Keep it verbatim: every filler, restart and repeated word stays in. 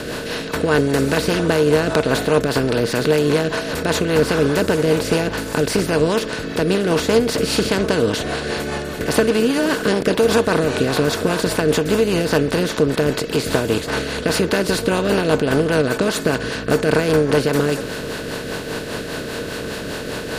Quan va ser envaïda per les tropes angleses, l'illa va assolir la seva independència el sis d'agost de mil nou-cents seixanta-dos. Està dividida en catorze parròquies, les quals estan subdividides en tres comtats històrics. Les ciutats es troben a la planura de la costa, al terreny de Jamaica,